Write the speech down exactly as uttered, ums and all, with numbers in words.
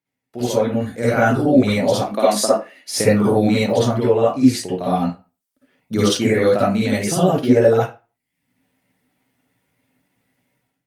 pusoinut erään ruumiin osan kanssa, sen ruumiin osan, jolla istutaan. Jos kirjoitan nimeni salakielellä,